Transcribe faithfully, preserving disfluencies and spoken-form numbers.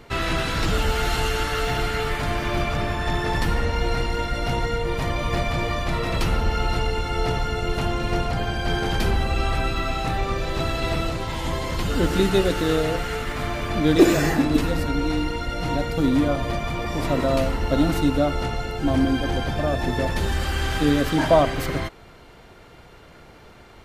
Italy के विच जिहड़ी major Singh की डैथ हुई आ वो साडा परियों सीगा मामे का पुत भरा सीगा ते असीं भारत सरकार